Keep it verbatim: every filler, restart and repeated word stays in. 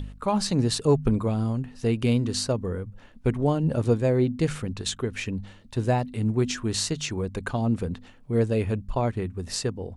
Crossing this open ground, they gained a suburb, but one of a very different description to that in which was situate the convent where they had parted with Sybil.